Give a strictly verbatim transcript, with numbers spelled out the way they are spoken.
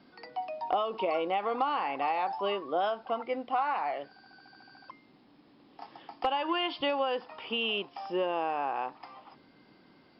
Okay, never mind. I absolutely love pumpkin pies. But I wish there was pizza.